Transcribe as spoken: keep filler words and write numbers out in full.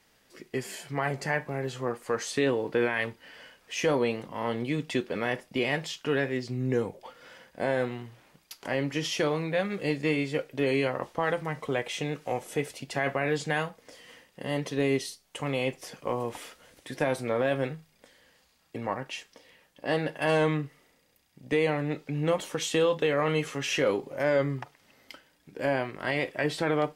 if my typewriters were for sale that I'm showing on YouTube, and that the answer to that is no. Um, I'm just showing them. They they are a part of my collection of fifty typewriters now, and today is twenty-eighth of two thousand eleven in March, and um, they are n not for sale. They are only for show. Um, um, I I started up